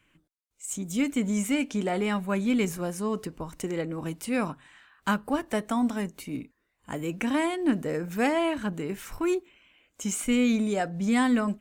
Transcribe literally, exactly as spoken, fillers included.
Si Dieu te disait qu'il allait envoyer les oiseaux te porter de la nourriture, à quoi t'attendrais-tu? À des graines, des vers, des fruits? Tu sais, il y a bien longtemps